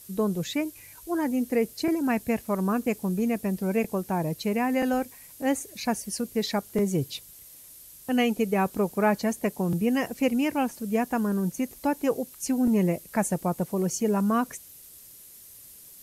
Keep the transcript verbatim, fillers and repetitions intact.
Dondușeni, una dintre cele mai performante combine pentru recoltarea cerealelor, S șase sute șaptezeci. Înainte de a procura această combină, fermierul a studiat amănunțit toate opțiunile ca să poată folosi la max